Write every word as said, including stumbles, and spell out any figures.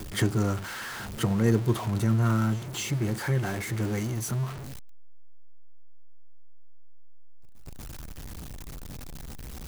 这个种类的不同将它区别开来，是这个意思吗？